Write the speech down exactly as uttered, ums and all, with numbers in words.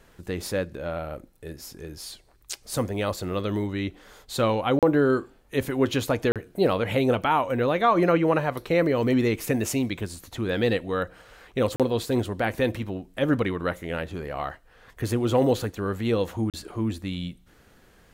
that they said uh, is is something else in another movie. So I wonder if it was just like they're, you know, they're hanging about and they're like, oh, you know, you want to have a cameo. Maybe they extend the scene because it's the two of them in it, where, you know, it's one of those things where back then people, everybody would recognize who they are, because it was almost like the reveal of who's who's the